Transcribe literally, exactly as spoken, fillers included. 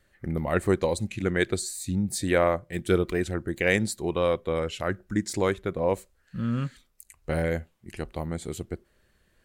Im Normalfall tausend Kilometer sind sie ja entweder der Drehzahl begrenzt oder der Schaltblitz leuchtet auf. Mhm. Bei, ich glaube damals, also bei